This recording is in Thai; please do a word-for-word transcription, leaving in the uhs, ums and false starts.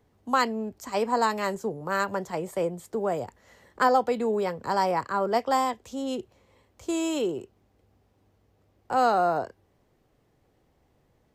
มันใช้พลังงานสูงมากมันใช้เซนส์ด้วยอ่ะอ่ะเราไปดูอย่างอะไรอ่ะเอาแรกๆที่ที่เอ่อ